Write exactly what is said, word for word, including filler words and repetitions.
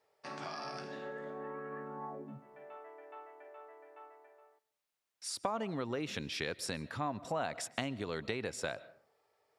Spotting relationships in complex Angular dataset.